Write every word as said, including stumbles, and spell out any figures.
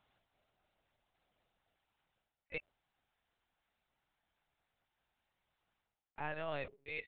Sí. Ah, no, es, es